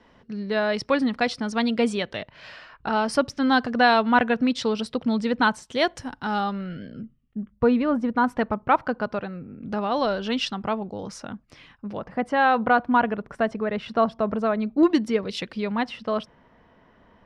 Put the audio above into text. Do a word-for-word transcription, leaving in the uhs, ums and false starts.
для использования в качестве названия газеты. Собственно, когда Маргарет Митчелл уже стукнул девятнадцать лет, появилась девятнадцатая поправка, которая давала женщинам право голоса. Вот. Хотя брат Маргарет, кстати говоря, считал, что образование губит девочек, ее мать считала, что